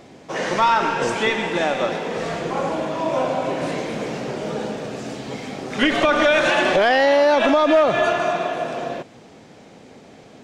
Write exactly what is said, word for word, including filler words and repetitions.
Kom aan, stevig blijven. Terugpakken! Hé, hey, kom aan man!